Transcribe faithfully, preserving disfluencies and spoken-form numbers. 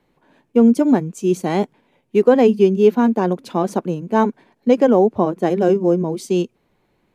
用中文字寫。如果你願意返大陸坐十年監，你嘅老婆仔女會冇事。